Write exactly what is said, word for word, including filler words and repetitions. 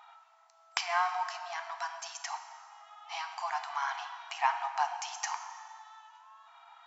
Che amo che mi hanno bandito, e ancora domani diranno bandito.